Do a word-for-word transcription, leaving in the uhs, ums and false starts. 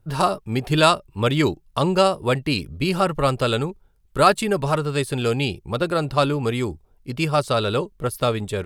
ధ, మిథిలా మరియు అంగా వంటి బీహార్ ప్రాంతాలను ప్రాచీన భారతదేశంలోని మత గ్రంథాలు మరియు ఇతిహాసాలలో ప్రస్తావించారు.